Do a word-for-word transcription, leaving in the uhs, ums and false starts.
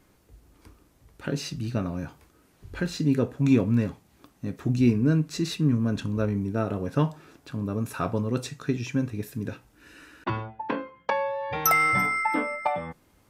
팔십이가 나와요. 팔십이가 보기에 없네요. 예, 보기에 있는 칠십육만 정답입니다 라고 해서 정답은 사 번으로 체크해 주시면 되겠습니다.